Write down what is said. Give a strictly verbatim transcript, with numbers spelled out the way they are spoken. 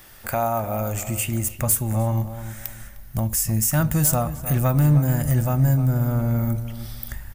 car euh, je l'utilise pas souvent. Donc c'est c'est un peu ça. Elle va même elle va même euh,